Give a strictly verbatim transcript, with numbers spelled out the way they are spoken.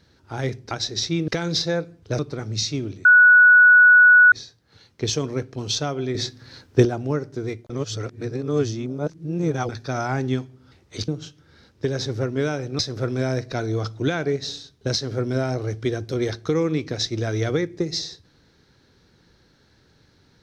a este asesino. Cáncer, las no transmisibles, que son responsables de la muerte de cada año, de las enfermedades, ¿no? Las enfermedades cardiovasculares, las enfermedades respiratorias crónicas y la diabetes.